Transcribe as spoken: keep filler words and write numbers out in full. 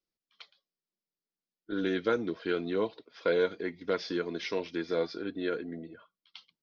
Les vann no freon Njord, frères, ec vazir en échange des as Eunir et Mimir.